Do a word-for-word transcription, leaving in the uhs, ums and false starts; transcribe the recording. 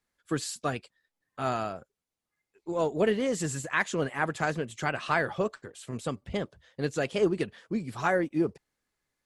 for like, uh, well, what it is is it's actually an advertisement to try to hire hookers from some pimp, and it's like, hey, we could we could hire you